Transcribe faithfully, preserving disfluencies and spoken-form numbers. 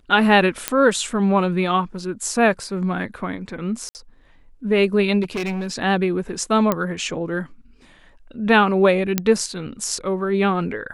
I had it first from one of the opposite sex of my acquaintance, vaguely indicating Miss Abby with his thumb over his shoulder, down away at a distance over yonder.